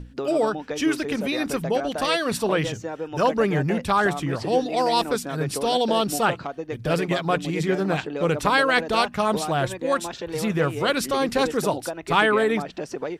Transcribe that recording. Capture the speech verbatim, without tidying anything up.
Or choose the convenience of mobile tire installation. They'll bring your new tires to your home or office and install them on site. It doesn't get much easier than that. Go to TireRack dot com slash sports to see their Vredestein test results, tire ratings,